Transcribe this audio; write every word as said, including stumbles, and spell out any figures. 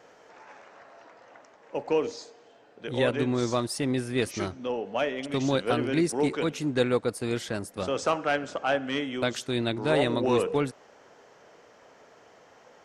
Я думаю, вам всем известно, что мой английский очень далек от совершенства. Так что иногда я могу использовать